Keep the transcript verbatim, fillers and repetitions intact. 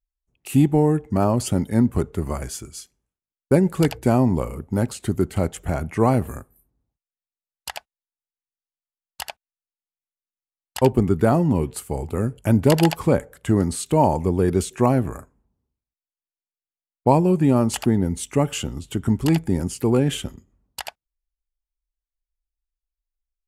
Keyboard, mouse, and input devices. Then click Download next to the touchpad driver. Open the Downloads folder and double-click to install the latest driver. Follow the on-screen instructions to complete the installation.